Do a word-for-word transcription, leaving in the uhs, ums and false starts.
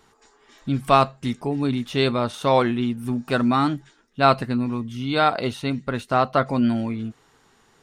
Infatti, come diceva Solly Zuckerman, la tecnologia è sempre stata con noi.